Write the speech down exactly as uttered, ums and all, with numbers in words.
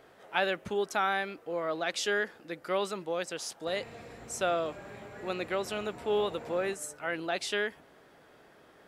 either pool time or a lecture, the girls and boys are split. So when the girls are in the pool, the boys are in lecture.